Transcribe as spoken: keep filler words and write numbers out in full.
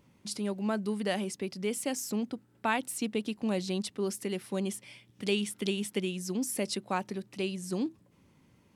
Se tem alguma dúvida a respeito desse assunto, participe aqui com a gente pelos telefones três três três um, sete quatro três um